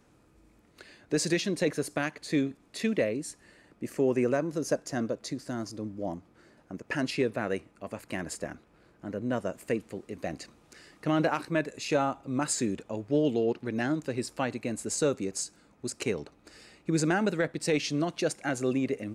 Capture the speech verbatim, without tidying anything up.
This edition takes us back to two days before the eleventh of September two thousand one and the Panjshir Valley of Afghanistan, and another fateful event. Commander Ahmad Shah Massoud, a warlord renowned for his fight against the Soviets, was killed. He was a man with a reputation not just as a leader in